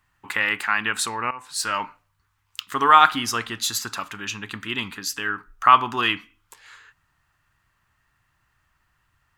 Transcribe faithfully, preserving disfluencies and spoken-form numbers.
okay, kind of, sort of. So for the Rockies, like, it's just a tough division to compete in because they're probably